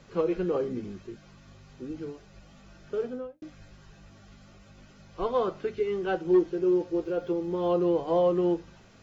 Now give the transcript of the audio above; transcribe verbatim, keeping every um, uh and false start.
تاریخ نائی می‌نویسید. دیدین شما؟ تاریخ نائی. آقا تو که اینقدر حوصله و قدرت و مال و حال و